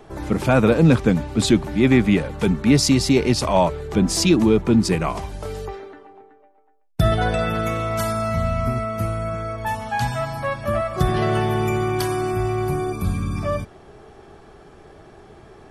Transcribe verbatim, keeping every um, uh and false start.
Vir verdere inligting besoek w w w punt b c c s a punt co punt z a.